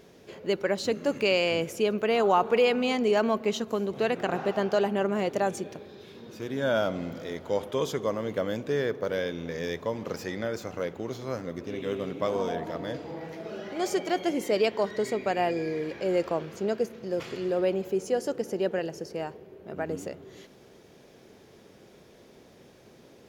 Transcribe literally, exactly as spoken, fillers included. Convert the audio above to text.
de proyectos que siempre o apremien, digamos, aquellos conductores que respetan todas las normas de tránsito. ¿Sería eh, costoso económicamente para el EDECOM resignar esos recursos en lo que tiene que ver con el pago del carnet? No se trata si sería costoso para el EDECOM, sino que lo, lo beneficioso que sería para la sociedad, me parece.